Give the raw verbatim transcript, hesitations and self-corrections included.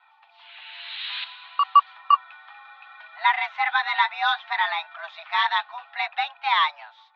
La reserva de la biosfera La Encrucijada cumple veinte años.